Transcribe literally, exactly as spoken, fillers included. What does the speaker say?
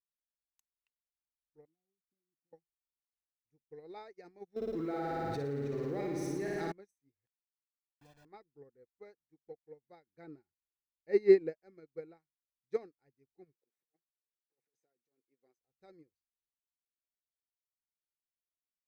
Dukplɔla yameʋukula Jerry John Rawlings nye ame si ablɔɖemagblɔɖe ƒe dukpɔkplɔ va Ghana eye le emegbe la, John Agyekum Kufuor, Professor John Evans Atta Mills